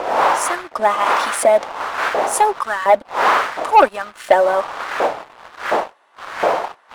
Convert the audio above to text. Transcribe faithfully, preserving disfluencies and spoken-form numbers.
"So glad," he said. "So glad. Poor young fellow."